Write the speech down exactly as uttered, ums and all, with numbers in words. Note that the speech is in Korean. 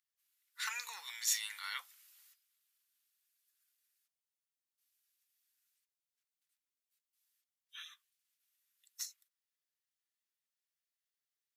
한국 음식인가요?